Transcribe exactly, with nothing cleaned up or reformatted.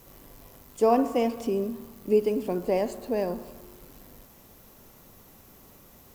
John thirteen, reading from verse twelve.